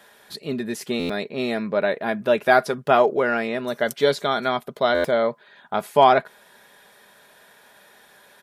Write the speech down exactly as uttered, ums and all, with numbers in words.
into this game I am, but I, I'm like, that's about where I am. Like, I've just gotten off the plateau. I've fought a